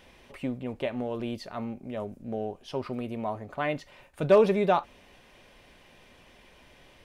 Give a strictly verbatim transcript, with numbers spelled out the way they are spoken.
help you, you know, get more leads and, you know, more social media marketing clients. For those of you that